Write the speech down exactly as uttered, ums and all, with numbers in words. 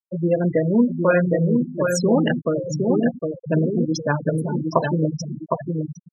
Während der nun folgenden Meditation erfolgt so, damit Sie sich davon optimieren.